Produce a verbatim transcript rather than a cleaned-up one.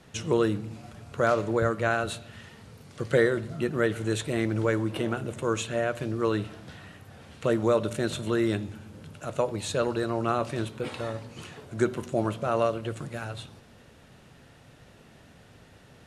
Just really proud of the way our guys prepared, getting ready for this game, and the way we came out in the first half and really played well defensively. And I thought we settled in on offense, but uh, a good performance by a lot of different guys.